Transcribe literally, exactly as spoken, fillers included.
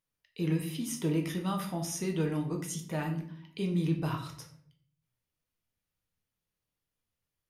est le fils de l'écrivain français de langue occitane Émile Barthes.